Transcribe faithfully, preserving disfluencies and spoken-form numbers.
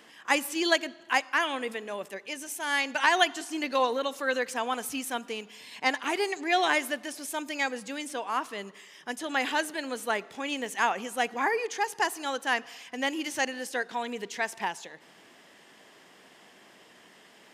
I see like a, I, I don't even know if there is a sign, but I like just need to go a little further because I want to see something. And I didn't realize that this was something I was doing so often until my husband was like pointing this out. He's like, why are you trespassing all the time? And then he decided to start calling me the trespasser.